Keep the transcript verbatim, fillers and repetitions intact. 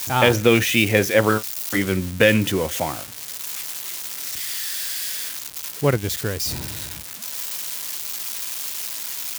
ah. as though she has ever even been to a farm. What a disgrace.